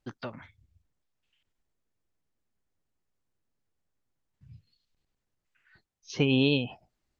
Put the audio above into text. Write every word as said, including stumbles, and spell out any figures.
Listo. Sí,